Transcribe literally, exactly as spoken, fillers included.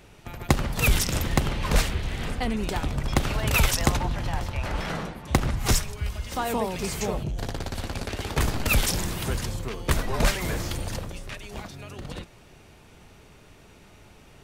Enemy down. U A V available for tasking. Firewall destroyed. Threat destroyed. We're winning this.